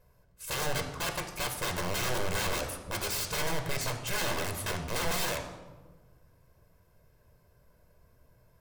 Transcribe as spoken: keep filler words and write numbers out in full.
Find the perfect gift for the man in your life with a stunning piece of jewelry from Blue Nile.